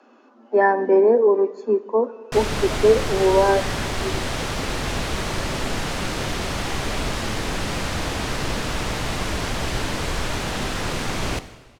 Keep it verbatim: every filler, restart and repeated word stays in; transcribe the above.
ya mbere Urukiko ufite ububasha